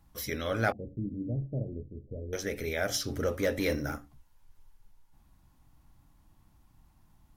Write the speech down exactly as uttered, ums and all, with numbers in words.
proporcionó la posibilidad para los usuarios de crear su propia tienda.